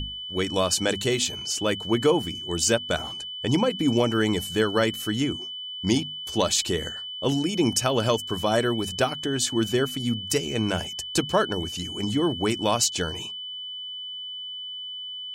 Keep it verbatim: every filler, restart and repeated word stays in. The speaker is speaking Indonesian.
weight loss medications like Wegovy or Zepbound. And you might be wondering if they're right for you. Meet PlushCare, a leading telehealth provider with doctors who are there for you day and night to partner with you in your weight loss journey.